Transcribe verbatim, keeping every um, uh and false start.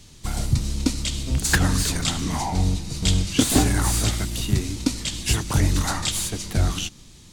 Consciemment, je serre ce papier, je prendrai cet argent.